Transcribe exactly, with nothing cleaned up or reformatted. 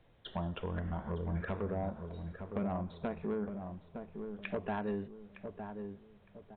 explanatory. I'm not really going to cover that. But um, specular, what that is, what that is.